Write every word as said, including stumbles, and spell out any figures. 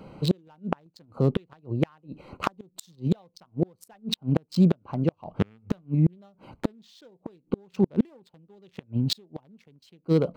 是蓝白整合对他有压力，他就只要掌握三成的基本盘就好，等于呢跟社会多数的六成多的选民是完全切割的。